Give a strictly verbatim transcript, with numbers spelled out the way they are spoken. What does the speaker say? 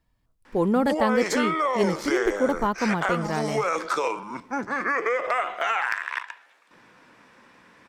பொண்ணோட தங்கச்சி என்ன திரும்பி கூட பார்க்க மாட்டேங்கிறாளே.